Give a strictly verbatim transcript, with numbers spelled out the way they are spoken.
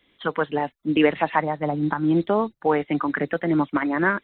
So, pues las diversas áreas del ayuntamiento, pues en concreto tenemos mañana